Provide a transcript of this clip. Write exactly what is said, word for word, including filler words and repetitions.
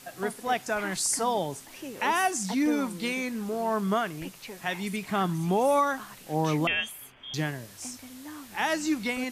reflect on our souls. As you've gained more money, have you become more or less generous? As you've gained